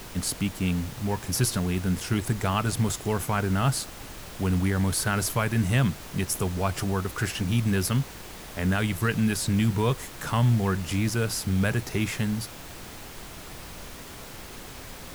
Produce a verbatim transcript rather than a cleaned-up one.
and speaking more consistently than the truth that God is most glorified in us when we are most satisfied in Him. It's the watchword of Christian hedonism. And now you've written this new book, Come Lord Jesus, Meditations